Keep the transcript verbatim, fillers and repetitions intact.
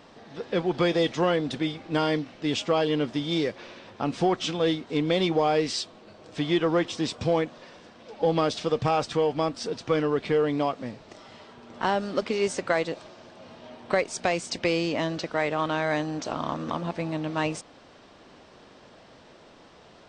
it will be their dream to be named the Australian of the Year. Unfortunately, in many ways, for you to reach this point, almost for the past twelve months, it's been a recurring nightmare. Um, look, it is a great, great space to be and a great honour, and um, I'm having an amazing